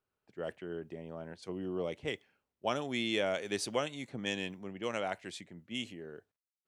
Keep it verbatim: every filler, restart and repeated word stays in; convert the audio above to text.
the director, Danny Liner. So we were like, hey, why don't we, uh, they said, why don't you come in and when we don't have actors who can be here,